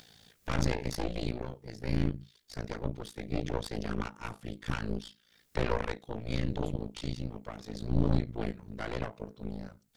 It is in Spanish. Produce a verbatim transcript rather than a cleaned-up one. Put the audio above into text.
Parce, ese libro es de Santiago Posteguillo, se llama Africanus. Te lo recomiendo muchísimo, parce, es muy bueno, dale la oportunidad.